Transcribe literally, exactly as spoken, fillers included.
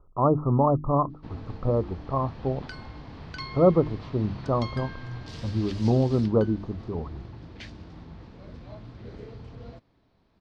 I, for my part, was prepared with passports. Herbert had seen Shartock, and he was more than ready to join.